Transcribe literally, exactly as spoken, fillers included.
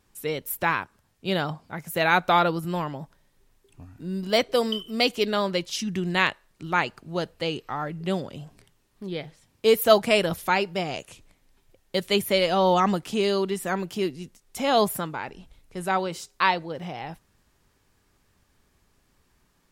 said stop. You know, like I said, I thought it was normal. Right. Let them make it known that you do not like what they are doing. Yes. It's okay to fight back. If they say, oh, I'm going to kill this, I'm going to kill you, tell somebody. Because I wish I would have.